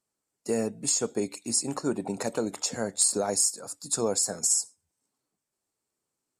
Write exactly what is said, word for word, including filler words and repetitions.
The bishopric is included in Catholic Church's list of titular sees.